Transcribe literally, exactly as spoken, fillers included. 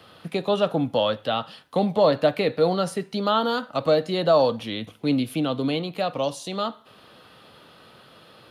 Che cosa comporta? Comporta che per una settimana, a partire da oggi, quindi fino a domenica prossima